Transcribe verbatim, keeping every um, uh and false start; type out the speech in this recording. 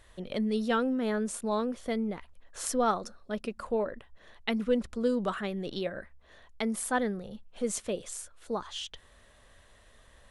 and the young man's long thin neck swelled like a cord and went blue behind the ear, and suddenly his face flushed.